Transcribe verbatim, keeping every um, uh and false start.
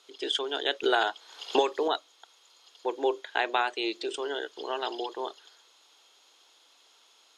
chữ số nhỏ nhất là một đúng không ạ? một một hai ba thì chữ số nhỏ nhất của nó là một đúng không ạ?